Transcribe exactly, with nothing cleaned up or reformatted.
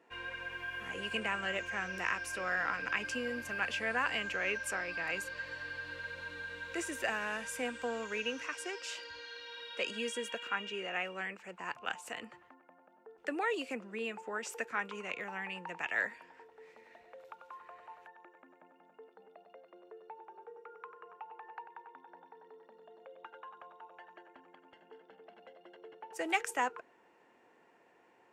Uh, you can download it from the App Store on iTunes. I'm not sure about Android. Sorry, guys. This is a sample reading passage that uses the kanji that I learned for that lesson. The more you can reinforce the kanji that you're learning, the better. So next up,